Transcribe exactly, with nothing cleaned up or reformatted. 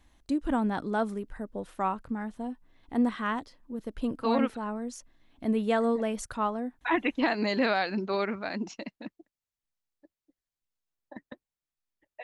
Do put on that lovely purple frock, Martha, and the hat with the pink Doğru. cornflowers and the yellow lace collar. Artık kendine ele verdin. Doğru bence.